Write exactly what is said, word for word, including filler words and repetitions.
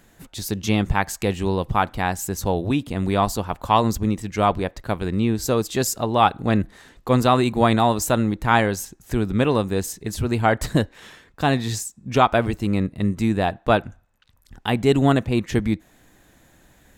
just a jam-packed schedule of podcasts this whole week. And we also have columns we need to drop. We have to cover the news. So it's just a lot. When Gonzalo Higuain all of a sudden retires through the middle of this, it's really hard to kind of just drop everything and, and do that. But I did want to pay tribute